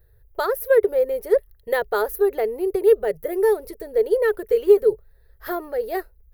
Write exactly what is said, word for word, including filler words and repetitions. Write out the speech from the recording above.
Password manager నా పాస్వర్డ్లన్నింటినీ భద్రంగా ఉంచుతుందని నాకు తెలియదు. హమ్మయ్య!